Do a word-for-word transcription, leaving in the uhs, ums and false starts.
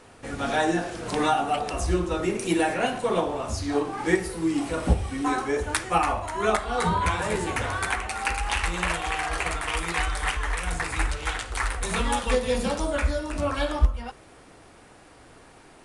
Magaña, con la adaptación también y la gran colaboración de su hija por primera vez, Pau. Un aplauso para ella. Gracias, hija. Que se ha convertido en un problema porque